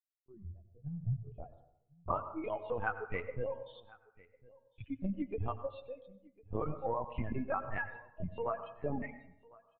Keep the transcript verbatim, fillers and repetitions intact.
But we also have to pay bills. If you think you could help us, go to oral candy dot net and select donate.